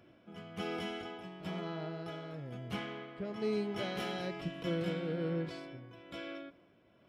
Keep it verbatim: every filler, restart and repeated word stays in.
I'm coming back to first.